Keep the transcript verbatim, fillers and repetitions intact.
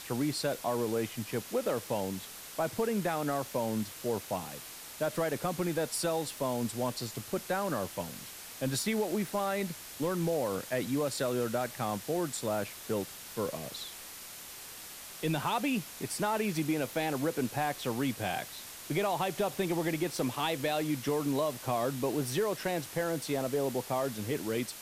to reset our relationship with our phones by putting down our phones for five. That's right, a company that sells phones wants us to put down our phones. And to see what we find, learn more at uscellular.com forward slash built for us. In the hobby, it's not easy being a fan of ripping packs or repacks. We get all hyped up thinking we're going to get some high-value Jordan Love card, but with zero transparency on available cards and hit rates,